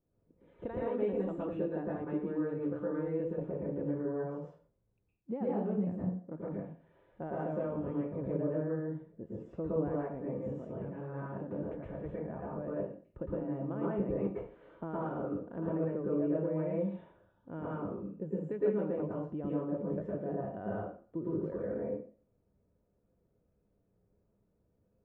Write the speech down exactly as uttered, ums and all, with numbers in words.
Can I make an assumption that that might be where the infirmary is if I picked them everywhere else? Yeah, yeah, that would make sense. Okay. okay. Uh, so I'm like, okay, whatever this pro-black thing is, like, I'm not going to try to figure that out, but putting that in mind think, um, I'm going to go the other way. Um, is, is there's nothing else beyond that except for that uh, blue square, right?